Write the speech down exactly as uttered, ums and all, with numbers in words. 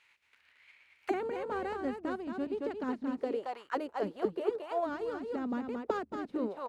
તેમણે મારા દસ્તાવેજોની ચકાસણી કરી અને કહ્યું કે હું આ યોજના માટે પાત્ર છું.